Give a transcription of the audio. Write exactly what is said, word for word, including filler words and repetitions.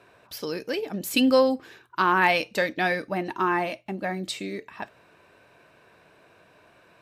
Absolutely. I'm single. I don't know when I am going to have